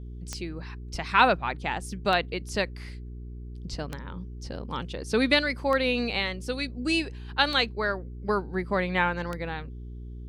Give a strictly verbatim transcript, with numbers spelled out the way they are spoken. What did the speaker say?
to to have a podcast, but it took until now to launch it. So we've been recording, and so we we unlike where we're recording now and then we're gonna